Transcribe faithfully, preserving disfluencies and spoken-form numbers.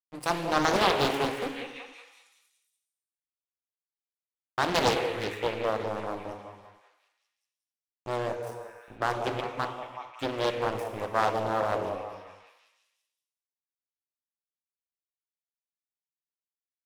Sen namazı nerede yapıyorsun? Ben de bekliyorum orada normalde. Evet, ben de bitmem. Cumhuriyet Mahallesi'nde bağlanıyor var ya.